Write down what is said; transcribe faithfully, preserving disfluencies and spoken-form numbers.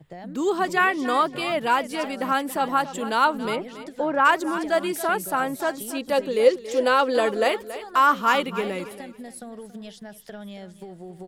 दू हजार नौ के राज्य विधानसभा चुनाव मे ओ राजमुंदरी सँ सांसद सीटक लेल चुनाव लड़लथि आ हारि गेलथि।